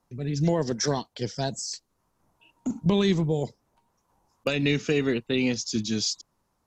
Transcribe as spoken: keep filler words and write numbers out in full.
but he's more of a drunk, if that's believable. My new favorite thing is to just